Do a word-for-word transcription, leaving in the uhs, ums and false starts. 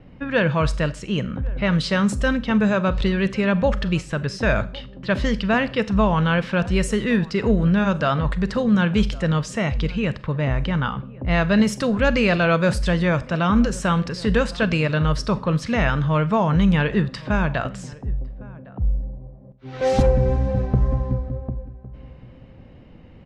Turer har ställts in. Hemtjänsten kan behöva prioritera bort vissa besök. Trafikverket varnar för att ge sig ut i onödan och betonar vikten av säkerhet på vägarna. Även i stora delar av Östra Götaland samt sydöstra delen av Stockholms län har varningar utfärdats.